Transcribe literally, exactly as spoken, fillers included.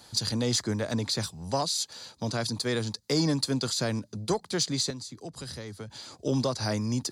zijn geneeskunde. En ik zeg was, want hij heeft in tweeduizend eenentwintig zijn dokterslicentie opgegeven omdat hij niet